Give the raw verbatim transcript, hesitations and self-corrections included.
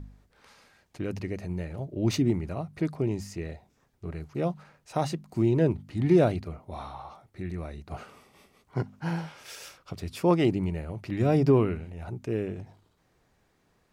들려드리게 됐네요. 오십 위입니다. 필 콜린스의 노래고요. 사십구 위는 빌리 아이돌. 와, 빌리 아이돌. 갑자기 추억의 이름이네요. 빌리 아이돌. 한때